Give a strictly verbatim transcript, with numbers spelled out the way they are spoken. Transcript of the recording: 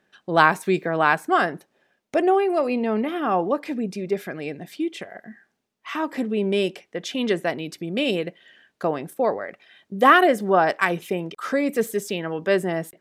last week or last month. But knowing what we know now, what could we do differently in the future? How could we make the changes that need to be made going forward? That is what I think creates a sustainable business.